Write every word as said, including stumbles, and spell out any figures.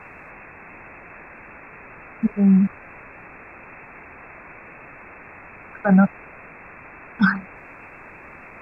Mhm. Apa no?